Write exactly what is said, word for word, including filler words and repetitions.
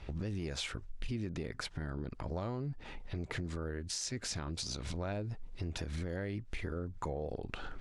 Ovidius repeated the experiment alone and converted six ounces of lead into very pure gold.